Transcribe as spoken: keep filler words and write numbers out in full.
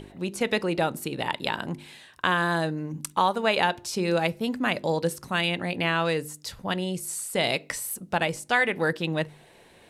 We typically don't see that young. Um, all the way up to, I think my oldest client right now is twenty-six, but I started working with